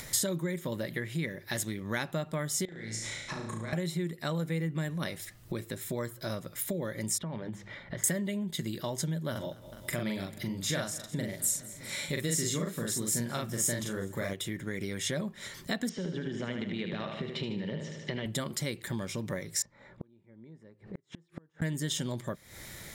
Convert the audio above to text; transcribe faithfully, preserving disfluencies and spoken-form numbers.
So grateful that you're here as we wrap up our series, How Gratitude Elevated My Life, with the fourth of four installments, Ascending to the Ultimate Level, coming up in just minutes. If this is your first listen of the Center of Gratitude radio show, episodes are designed to be about fifteen minutes, and I don't take commercial breaks. When you hear music, it's just for transitional purposes.